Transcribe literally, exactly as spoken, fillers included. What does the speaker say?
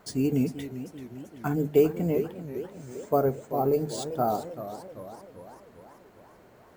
seen it, and taken it for a falling star.